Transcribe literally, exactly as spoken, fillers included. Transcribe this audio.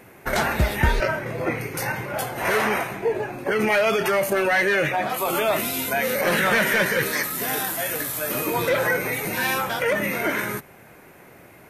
Here's my other girlfriend right here. Back fuck up. Back fuck up.